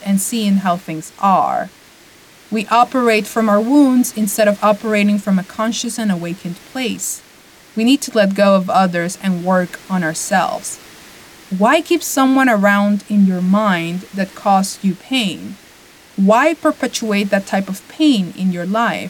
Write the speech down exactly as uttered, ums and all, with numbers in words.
and seeing how things are. We operate from our wounds instead of operating from a conscious and awakened place. We need to let go of others and work on ourselves. Why keep someone around in your mind that caused you pain? Why perpetuate that type of pain in your life?